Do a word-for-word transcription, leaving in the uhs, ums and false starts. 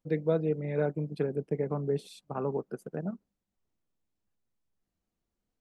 দেখবা যে মেয়েরা কিন্তু ছেলেদের থেকে এখন বেশ ভালো করতেছে, তাই না?